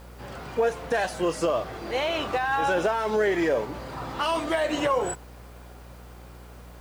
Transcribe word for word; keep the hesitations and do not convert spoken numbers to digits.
What's that's what's up? There you go. It says I'm radio. I'm radio.